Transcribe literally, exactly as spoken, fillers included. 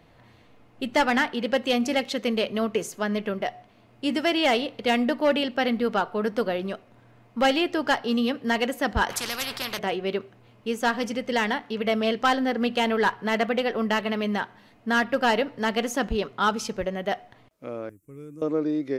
ഇത്തവണ ഇരുപത്തിയഞ്ച് ലക്ഷത്തിന്റെ നോട്ടീസ് വന്നിട്ടുണ്ട്. ഇതുവരെയായി രണ്ടു കോടിയിൽ പരം രൂപ കൊടുത്തു കഴിഞ്ഞു. വലിയ തുക ഇനിയും നഗരസഭ ചെലവഴിക്കേണ്ടതായി വരും. ഈ സാഹചര്യത്തിലാണ് ഇവിടെ മേൽപ്പാലം നിർമ്മിക്കാനുള്ള നടപടികൾ ഉണ്ടാകണമെന്ന് നാട്ടുകാരും നഗരസഭയും ആവശ്യപ്പെടുന്നത്.